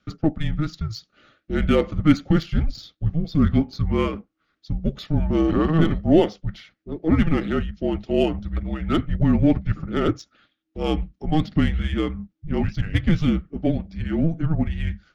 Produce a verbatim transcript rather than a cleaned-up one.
as property investors. And uh, for the best questions, we've also got some uh, some books from uh, Ben and Bryce, which I don't even know how you find time to be doing that. You wear a lot of different hats. Um, amongst being the, um, you know, obviously Mick is a, a volunteer. Everybody here